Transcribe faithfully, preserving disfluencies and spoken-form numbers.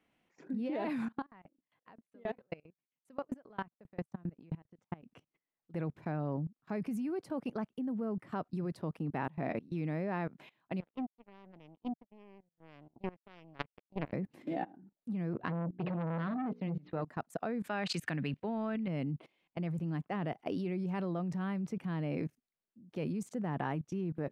Yeah. Yeah, right. Yeah. Absolutely. So what was it like the first time that you had to take little Pearl home? 'Cause you were talking like, in the World Cup, you were talking about her, you know, uh, on your Instagram and in interviews, and you were saying like, you know, Yeah. you know, um, becoming a mum as soon as this World Cup's over, she's gonna be born and and everything like that. Uh, you know, you had a long time to kind of get used to that idea, but